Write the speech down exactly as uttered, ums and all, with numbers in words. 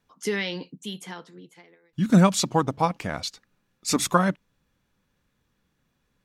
doing detailed retailer. You can help support the podcast. Subscribe